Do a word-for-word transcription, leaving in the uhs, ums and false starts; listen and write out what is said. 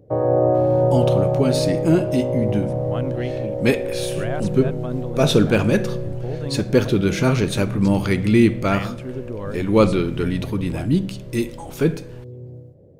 entre le point C un et U deux. Mais on ne peut pas se le permettre. Cette perte de charge est simplement réglée par les lois de, de l'hydrodynamique et en fait,